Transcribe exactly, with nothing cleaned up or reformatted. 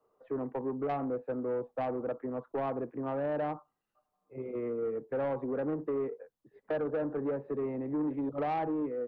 un po' più blanda, essendo stato tra prima squadra e primavera, e, però sicuramente spero sempre di essere negli unici titolari e